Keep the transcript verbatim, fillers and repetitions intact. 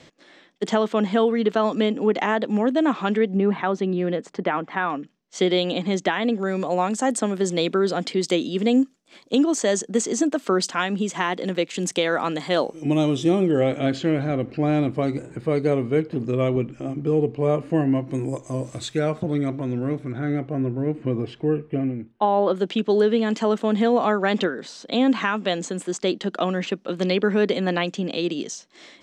The Telephone Hill redevelopment would add more than one hundred new housing units to downtown. Sitting in his dining room alongside some of his neighbors on Tuesday evening, Ingle says this isn't the first time he's had an eviction scare on the Hill. When I was younger, I, I sort of had a plan if I if I got evicted that I would uh, build a platform up and uh, a scaffolding up on the roof and hang up on the roof with a squirt gun. And all of the people living on Telephone Hill are renters and have been since the state took ownership of the neighborhood in the nineteen eighties.